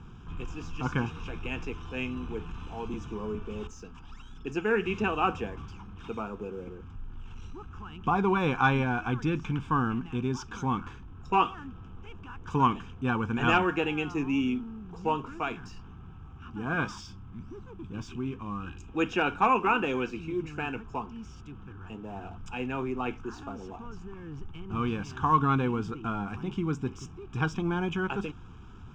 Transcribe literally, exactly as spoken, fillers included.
It's just, just okay. a gigantic thing with all these glowy bits, and it's a very detailed object, the Biobliterator. By the way, I uh, I did confirm it is Clunk. Clunk. Clunk, yeah, with an L. And now we're getting into the Clunk fight. Yes. Yes, we are. Which, uh, Carlo Grande was a huge fan of Clunk. And uh, I know he liked this fight a lot. Oh, yes. Carlo Grande was, uh, I think he was the t- testing manager at this point?